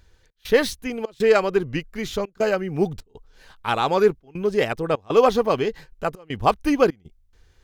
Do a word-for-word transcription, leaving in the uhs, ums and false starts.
শেষ তিন মাসে আমাদের বিক্রির সংখ্যায় আমি মুগ্ধ আর আমাদের পণ্য যে এতটা ভালোবাসা পাবে তা তো আমি ভাবতেই পারিনি!